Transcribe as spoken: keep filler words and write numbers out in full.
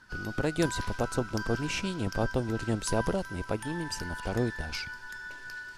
Мы пройдемся по подсобному помещению, потом вернемся обратно и поднимемся на второй этаж.